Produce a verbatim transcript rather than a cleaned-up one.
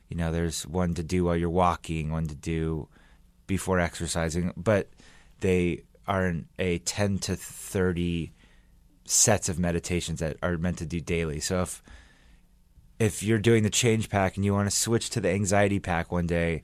You know, there's one to do while you're walking, one to do before exercising, but they are in a ten to thirty sets of meditations that are meant to do daily. So if if you're doing the change pack and you want to switch to the anxiety pack one day,